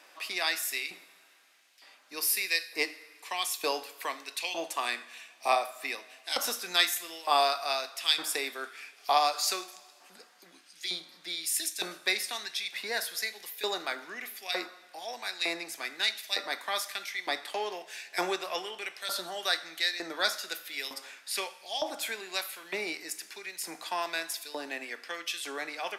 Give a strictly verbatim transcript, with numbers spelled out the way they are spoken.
P I C, you'll see that it cross-filled from the total time uh, field. That's just a nice little uh, uh, time saver. Uh, so the, the system, based on the G P S, was able to fill in my route of flight, all of my landings, my night flight, my cross-country, my total, and with a little bit of press and hold, I can get in the rest of the fields. So all that's really left for me is to put in some comments, fill in any approaches or any other